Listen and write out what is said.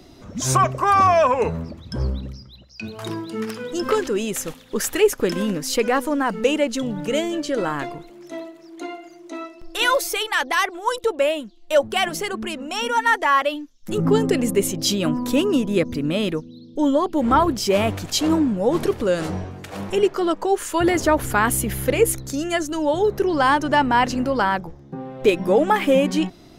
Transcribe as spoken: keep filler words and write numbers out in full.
Socorro! Enquanto isso, os três coelhinhos chegavam na beira de um grande lago. Eu sei nadar muito bem. Eu quero ser o primeiro a nadar, hein? Enquanto eles decidiam quem iria primeiro, o lobo mau Jack tinha um outro plano. Ele colocou folhas de alface fresquinhas no outro lado da margem do lago, pegou uma rede